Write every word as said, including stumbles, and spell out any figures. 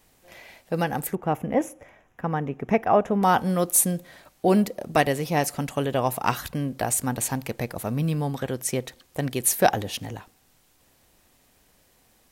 Wenn man am Flughafen ist, kann man die Gepäckautomaten nutzen und bei der Sicherheitskontrolle darauf achten, dass man das Handgepäck auf ein Minimum reduziert. Dann geht es für alle schneller.